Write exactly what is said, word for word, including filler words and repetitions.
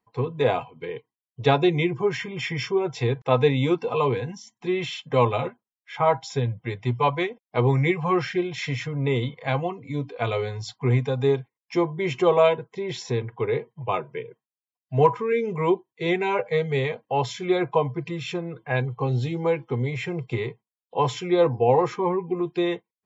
দেয়া হবে। যাদের নির্ভরশীল শিশু আছে তাদের ইউথ অ্যালাওয়েন্স ত্রিশ ডলার ষাট সেন্ট বৃদ্ধি পাবে এবং নির্ভরশীল শিশু নেই এমন ইউথ অ্যালাওয়েন্স গ্রহীতাদের চব্বিশ ডলার ত্রিশ সেন্ট করে বাড়বে। Motoring group N R M A অস্ট্রেলিয়ার কম্পিটিশন অ্যান্ড কনজিউমার কমিশনকে অস্ট্রেলিয়ার বড় শহরগুলোতে